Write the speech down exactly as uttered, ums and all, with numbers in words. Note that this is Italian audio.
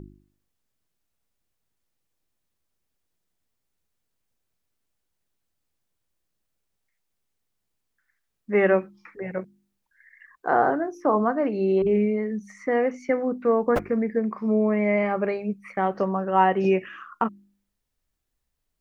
Vero, vero. Uh, non so, magari se avessi avuto qualche amico in comune avrei iniziato magari a